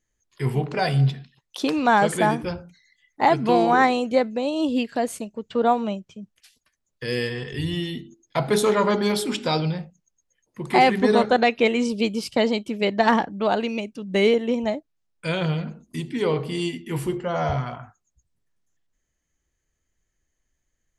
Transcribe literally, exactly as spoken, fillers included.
Eu vou pra Índia. Que Tu massa. acredita? É Eu bom, a tô. Índia é bem rica assim culturalmente. É, e a pessoa já vai meio assustado, né? Porque É por conta primeira. daqueles vídeos que a gente vê da, do alimento deles, né? Aham. E pior que eu fui pra.